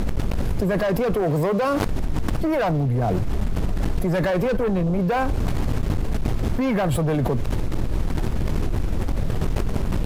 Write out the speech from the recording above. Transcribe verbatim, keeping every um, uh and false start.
Τη δεκαετία του ογδόντα πήραν Μουντιάλ. Τη δεκαετία του ενενήντα πήγαν στον τελικό